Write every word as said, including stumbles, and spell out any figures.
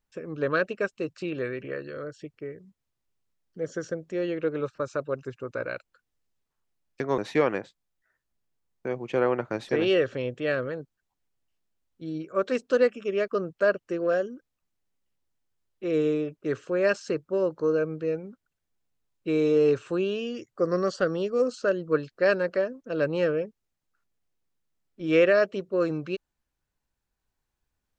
emblemáticas de Chile, diría yo. Así que en ese sentido yo creo que los vas a poder disfrutar harto. Tengo canciones, debo escuchar algunas Sí, canciones. definitivamente. Y otra historia que quería contarte igual, eh, que fue hace poco también, que fui con unos amigos al volcán acá, a la nieve, y era tipo invierno,